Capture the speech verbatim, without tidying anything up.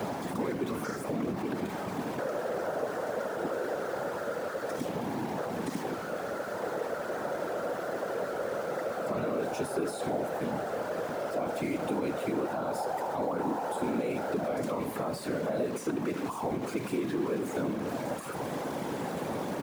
Just a small thing. After you do it, you will ask how I to make the background faster, and it's a bit complicated with them.